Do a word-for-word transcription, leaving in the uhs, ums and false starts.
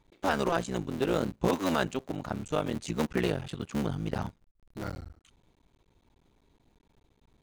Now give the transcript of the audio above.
판으로 하시는 분들은 버그만 조금 감수하면 지금 플레이 하셔도 충분합니다. 네.